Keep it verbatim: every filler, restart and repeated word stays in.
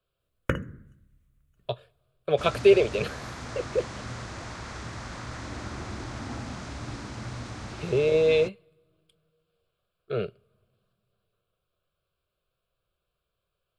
あ、もう確定でみたいな。へえ。うん。